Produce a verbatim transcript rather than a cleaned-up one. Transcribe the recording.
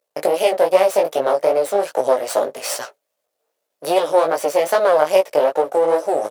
Ja tuli hento jäisenkin malteinen suihku horisontissa. Jill huomasi sen samalla hetkellä, kun kuului huuto.